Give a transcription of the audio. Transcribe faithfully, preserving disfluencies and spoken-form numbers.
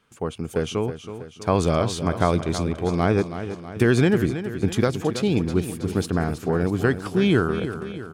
enforcement official tells us, my colleague Jason Leopold and I, that there's an interview in two thousand fourteen with, with Mister Manafort, and it was very clear